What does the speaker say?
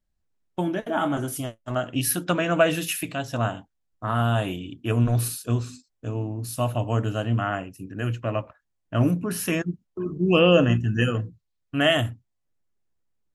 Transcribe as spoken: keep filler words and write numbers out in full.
ponderar, mas assim, ela, isso também não vai justificar, sei lá, ai, eu não, eu, eu sou a favor dos animais, entendeu? Tipo, ela é um por cento do ano, entendeu? Né?